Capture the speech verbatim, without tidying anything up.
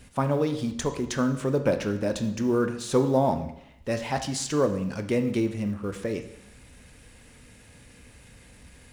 Finally, he took a turn for the better that endured so long that Hattie Sterling again gave him her faith.